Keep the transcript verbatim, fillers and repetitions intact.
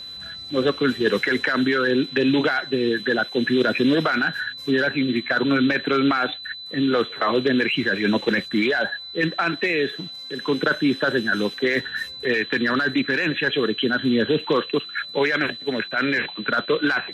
no se consideró que el cambio del, del lugar, de, de la configuración urbana, pudiera significar unos metros más en los trabajos de energización o conectividad. En, ante eso, el contratista señaló que eh, tenía unas diferencias sobre quién asumía esos costos. Obviamente, como están en el contrato, las